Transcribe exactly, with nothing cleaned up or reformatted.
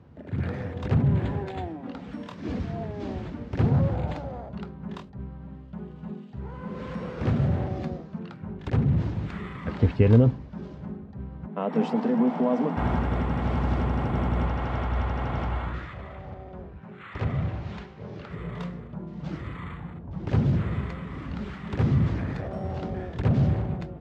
Тефтелина. А точно требует плазмы.